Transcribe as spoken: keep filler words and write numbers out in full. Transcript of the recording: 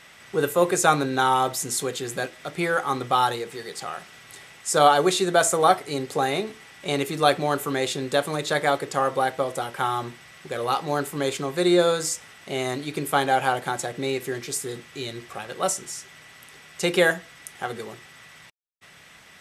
with a focus on the knobs and switches that appear on the body of your guitar. So I wish you the best of luck in playing, and if you'd like more information, definitely check out guitar black belt dot com. We've got a lot more informational videos, and you can find out how to contact me if you're interested in private lessons. Take care. Have a good one.